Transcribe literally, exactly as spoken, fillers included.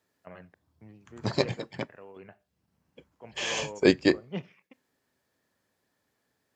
Rebobina. Compro. ¿Sabes qué?